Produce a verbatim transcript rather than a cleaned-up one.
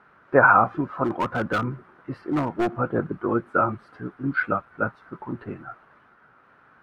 Der Hafen von Rotterdam ist in Europa der bedeutsamste Umschlagplatz für Container.